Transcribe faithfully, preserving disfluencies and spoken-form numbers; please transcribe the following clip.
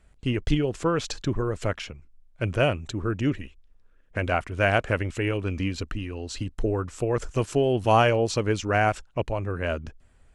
He appealed first to her affection, and then to her duty, and after that, having failed in these appeals, he poured forth the full vials of his wrath upon her head.